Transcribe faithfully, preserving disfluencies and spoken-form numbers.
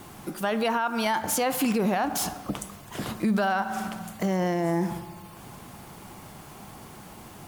weil wir haben ja sehr viel gehört über äh,